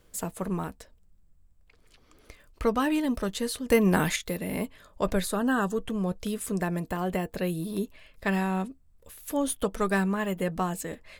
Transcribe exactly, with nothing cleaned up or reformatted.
s-a format. Probabil în procesul de naștere, o persoană a avut un motiv fundamental de a trăi, care a fost o programare de bază